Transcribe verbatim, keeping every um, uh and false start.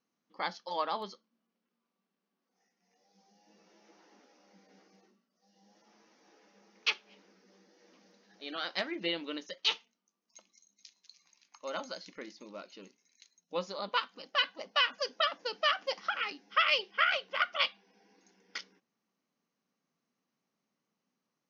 Crash. Oh, that was... You know, every video I'm gonna say... Oh, that was actually pretty smooth, actually. Was it a backflip, backflip, backflip, backflip, backflip, hi, hi, hi, backflip!